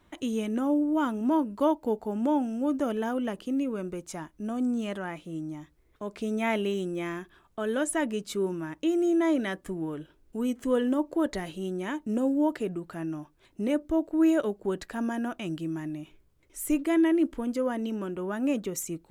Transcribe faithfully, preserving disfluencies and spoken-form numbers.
Iye nowang' mogo koko mong'udho law lakini wembecha nonyiero ahinya. Okinyal hinya, olosa gi chuma, inina ina thuol. Wi thuol nokuot ahinya, nowuok e dukano. Ne pok wiye okuot kamano e ngimane. Sigana ni puonjowa ni mondo wang'e josigu.